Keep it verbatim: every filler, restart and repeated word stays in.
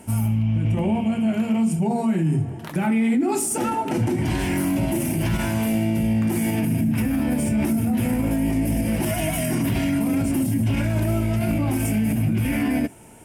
To będzie rozwój. Dalej no są.